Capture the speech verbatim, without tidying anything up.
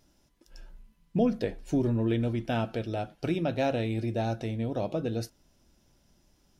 Molte furono le novità per la prima gara iridata in Europa della storia.